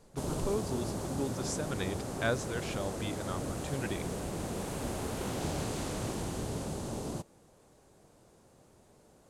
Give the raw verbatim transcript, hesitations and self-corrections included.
The proposals will disseminate as there shall be an opportunity.